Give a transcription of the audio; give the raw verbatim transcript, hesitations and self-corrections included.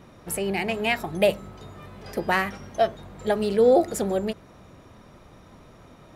ซีนะในแง่ของเด็กถูกป่ะแบบเรามีลูกสมมติมี